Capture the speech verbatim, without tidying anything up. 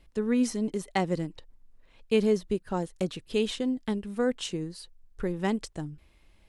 The reason is evident. It is because education and virtues prevent them.